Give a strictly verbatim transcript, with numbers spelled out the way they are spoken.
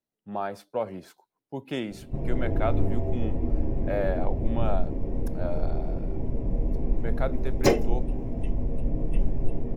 mais pró-risco. Por que isso? Porque o mercado viu com é, alguma... É, o mercado interpretou